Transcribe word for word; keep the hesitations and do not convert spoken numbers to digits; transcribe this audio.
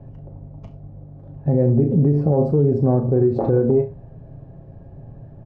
Again, th this also is not very sturdy.